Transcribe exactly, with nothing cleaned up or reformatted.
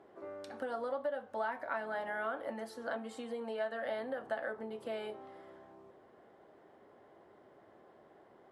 put a little bit of black eyeliner on, and this is, I'm just using the other end of that Urban Decay